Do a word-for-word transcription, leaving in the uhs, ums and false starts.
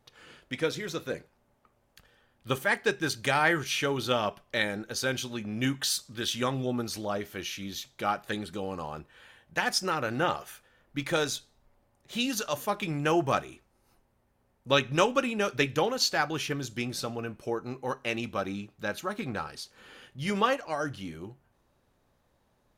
Because here's the thing. The fact that this guy shows up and essentially nukes this young woman's life as she's got things going on, that's not enough. Because he's a fucking nobody. Like, nobody know they don't establish him as being someone important or anybody that's recognized. You might argue